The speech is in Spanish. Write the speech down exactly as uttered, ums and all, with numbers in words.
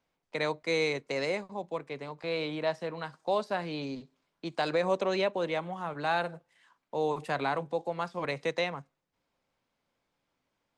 creo que te dejo porque tengo que ir a hacer unas cosas y, y tal vez otro día podríamos hablar o charlar un poco más sobre este tema.